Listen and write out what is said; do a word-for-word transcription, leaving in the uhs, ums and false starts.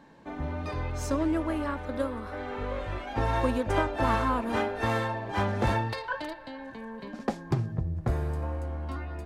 So on your way out the door, will you drop my heart up?